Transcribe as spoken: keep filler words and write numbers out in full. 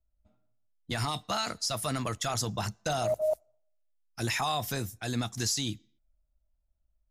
यहां पर सफ़ा नंबर चार सौ बहत्तर अल हाफिज अल मक़दसी